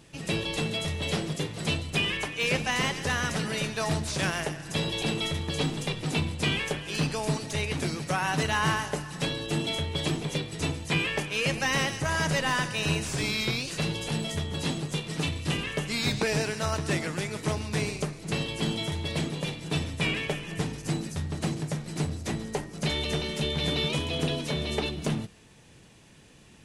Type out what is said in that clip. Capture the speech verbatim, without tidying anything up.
If that diamond ring don't shine, he gon' take it to a private eye. If that private eye can't see, he better not take a ring from me.